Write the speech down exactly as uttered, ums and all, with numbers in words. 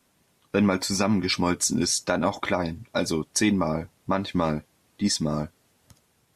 Wenn mal zusammengeschmolzen ist, dann auch klein, also zehnmal, manchmal, diesmal.